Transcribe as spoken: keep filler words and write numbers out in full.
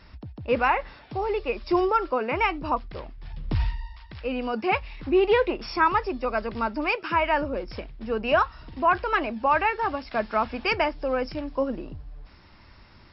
এবার কোহলিকে চুম্বন করলেন এক ভক্ত। এরই মধ্যে ভিডিওটি সামাজিক যোগাযোগ মাধ্যমে ভাইরাল হয়েছে, যদিও বর্তমানে বর্ডার গাভাস্কার ট্রফিতে ব্যস্ত রয়েছেন কোহলি।